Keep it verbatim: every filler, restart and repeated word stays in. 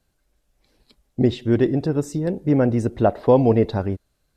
Mich würde interessieren, wie man diese Plattform monetarisiert.